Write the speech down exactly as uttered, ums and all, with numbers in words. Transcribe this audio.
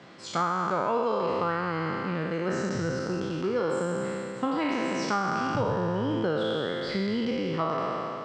strong girls around, you know, they listen to the squeaky wheels. And sometimes it's the strong people who need those groups, who need to be helped